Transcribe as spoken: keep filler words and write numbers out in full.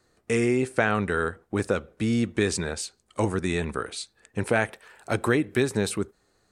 A founder with a B business over the inverse. In fact, a great business with